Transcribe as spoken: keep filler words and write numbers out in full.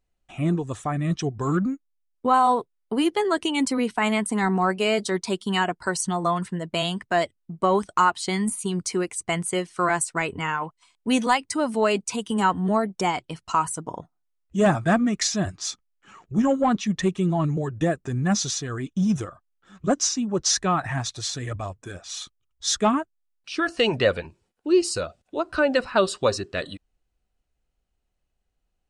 handle the financial burden? Well, we've been looking into refinancing our mortgage or taking out a personal loan from the bank, but both options seem too expensive for us right now. We'd like to avoid taking out more debt if possible. Yeah, that makes sense. We don't want you taking on more debt than necessary either. Let's see what Scott has to say about this. Scott? Sure thing, Devin. Lisa, what kind of house was it that you...